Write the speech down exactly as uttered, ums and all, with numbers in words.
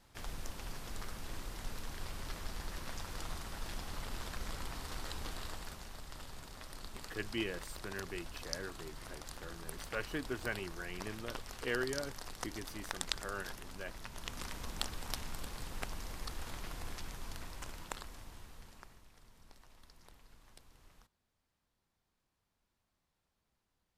It could be a spinnerbait, chatterbait type tournament, especially if there's any rain in the area. You can see some current in that.